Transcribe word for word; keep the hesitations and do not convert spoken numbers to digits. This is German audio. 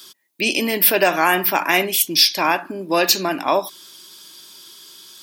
Wie in den föderalen Vereinigten Staaten wollte man auch